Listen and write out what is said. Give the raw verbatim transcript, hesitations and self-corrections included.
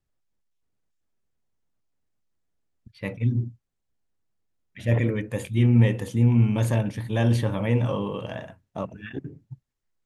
مشاكل مشاكل والتسليم التسليم مثلا في خلال شهرين او او أقل.